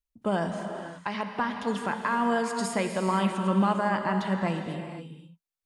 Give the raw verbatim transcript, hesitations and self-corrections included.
Birth. I had battled for hours to save the life of a mother and her baby.